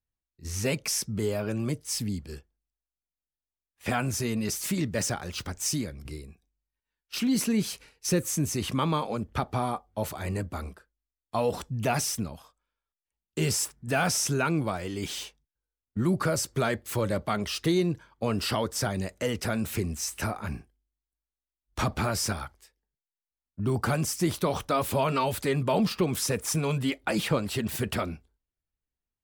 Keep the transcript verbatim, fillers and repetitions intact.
Sechs Beeren mit Zwiebel. Fernsehen ist viel besser als Spazierengehen. Schließlich setzen sich Mama und Papa auf eine Bank. Auch das noch. Ist das langweilig? Lukas bleibt vor der Bank stehen und schaut seine Eltern finster an. Papa sagt: »Du kannst dich doch da vorn auf den Baumstumpf setzen und die Eichhörnchen füttern.«